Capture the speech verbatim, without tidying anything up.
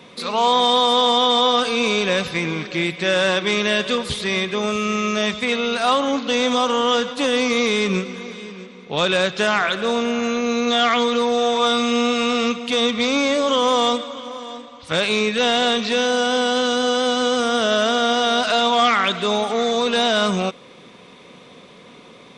إسرائيل في الكتاب لتفسدن في الأرض مرتين ولتعلن علوا كبيرا فإذا جاء وعد أولاهم